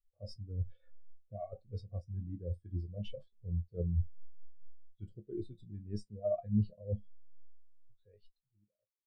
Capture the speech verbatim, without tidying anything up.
passende, ja, die besser passende Leader für diese Mannschaft. Und ähm, die Truppe ist jetzt über die nächsten Jahre eigentlich auch recht gut aufgestellt.